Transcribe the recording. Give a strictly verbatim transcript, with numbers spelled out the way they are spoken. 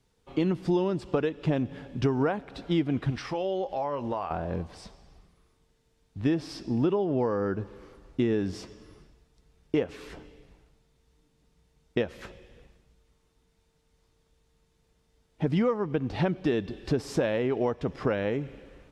influence, but it can direct, even control our lives. This little word is if. If. Have you ever been tempted to say or to pray,